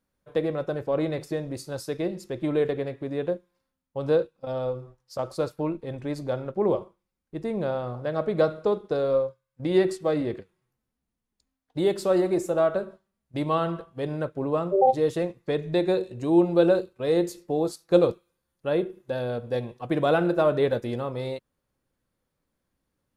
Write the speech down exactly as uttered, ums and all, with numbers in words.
එකේ නැත්නම් මේ foreign exchange business එකේ speculator කෙනෙක් විදියට හොඳ successful entries ගන්න පුළුවන්. ඉතින් දැන් අපි ගත්තොත් D X Y එක. D X Y එක ඉස්සරහට demand වෙන්න පුළුවන් විශේෂයෙන් Fed එක June වල rates post කළොත් right දැන් අපිට බලන්න තව data තියෙනවා මේ